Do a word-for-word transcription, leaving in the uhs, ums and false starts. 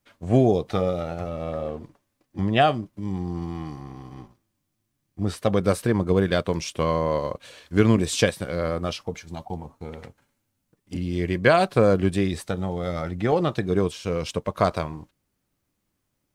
Вот. У меня... Мы с тобой до стрима говорили о том, что вернулись часть наших общих знакомых и ребят, людей из Стального Легиона. Ты говорил, что пока там